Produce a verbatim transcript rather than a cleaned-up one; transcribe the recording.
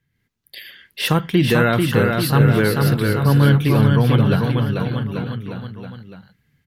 Shortly thereafter, some were settled permanently on Roman land.